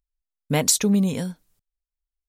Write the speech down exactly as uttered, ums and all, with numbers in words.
Mandsdomineret.